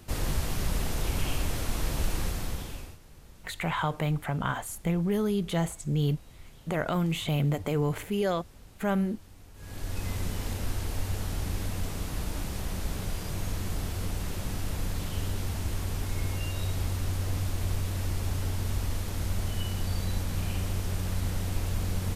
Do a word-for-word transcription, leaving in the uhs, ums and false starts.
Extra helping from us. They really just need their own shame that they will feel from